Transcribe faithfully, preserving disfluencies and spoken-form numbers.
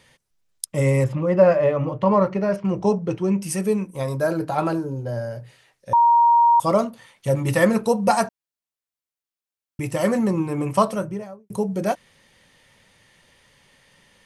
آه، اسمه ايه ده، آه، مؤتمر كده اسمه كوب سبعة وعشرين، يعني ده اللي اتعمل آه، مؤخرا. كان بيتعمل كوب بقى، بيتعمل من من فتره كبيره قوي كوب ده.